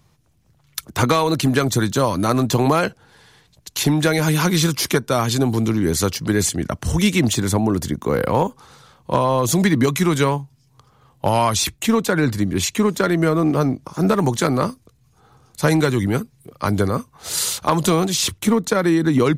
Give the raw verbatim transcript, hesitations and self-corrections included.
다가오는 김장철이죠. 나는 정말 김장이 하기 싫어 죽겠다 하시는 분들을 위해서 준비를 했습니다. 포기김치를 선물로 드릴 거예요. 어, 송피디 몇 킬로죠? 아, 십 킬로짜리를 드립니다. 십 킬로짜리면은 한, 한 달은 먹지 않나? 사 인 가족이면? 안 되나? 아무튼 십 킬로짜리를 십